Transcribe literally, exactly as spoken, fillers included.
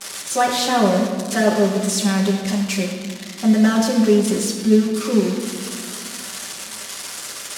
Slight shower fell over the surrounding country, and the mountain breezes blew cool